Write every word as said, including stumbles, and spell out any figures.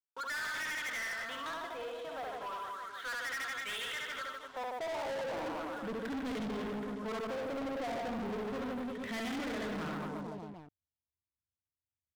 ഉദാഹരണത്തിന് നിങ്ങൾക്ക് ദേഷ്യം വരുമ്പോൾ ശ്വസനം വേഗത്തിലും ദുഃഖം വരുമ്പോൾ പുറത്തേക്കുള്ള ശ്വാസം ദീർഘവും ഘനമുള്ളതുമാണ്.